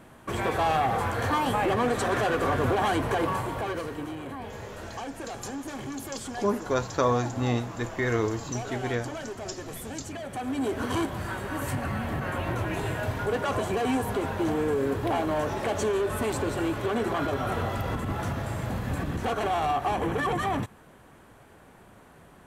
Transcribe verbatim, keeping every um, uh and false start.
とか、はい、山口ホタルとかとご飯一回行かれた時に、はい、あいつら全然変装しない。Сколько осталось дней до первого сентября? すれ違うたんびに俺とあと比嘉祐介っていうあのイカチ選手と一緒によにんでご飯食べたんですよ。だからあ俺も